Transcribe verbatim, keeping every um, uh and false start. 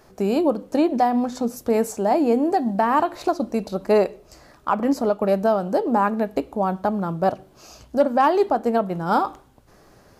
ஒரு three dimensional ஸ்பேஸில் எந்த டைரக்ஷனில் சுற்றிட்டு இருக்கு அப்படின்னு சொல்லக்கூடியது தான் வந்து மேக்னெட்டிக் குவாண்டம் நம்பர். இதோட வேல்யூ பார்த்திங்க அப்படின்னா